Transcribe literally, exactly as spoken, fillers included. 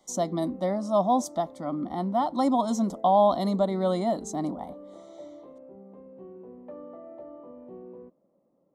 segment, there's a whole spectrum, and that label isn't all anybody really is, anyway.